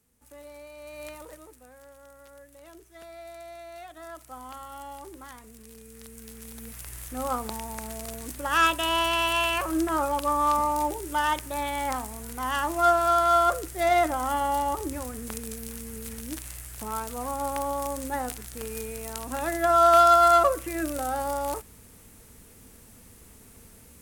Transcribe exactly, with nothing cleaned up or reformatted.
Pretty little bird and sit upon my knee. No, I won't fly down, no, I won't fly down, I won't sit on your knee. For I won't never tell her, oh, true love.